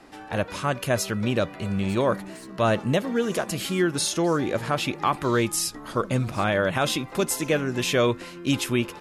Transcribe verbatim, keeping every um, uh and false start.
at a podcaster meetup in New York, but never really got to hear the story of how she operates her empire and how she puts together the show each week.